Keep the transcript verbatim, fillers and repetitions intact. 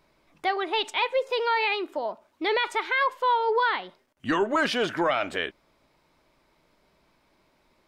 that will hit everything I aim for, no matter how far away. Your wish is granted.